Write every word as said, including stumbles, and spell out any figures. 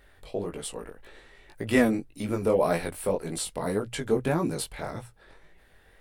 bipolar disorder. Again, even though I had felt inspired to go down this path,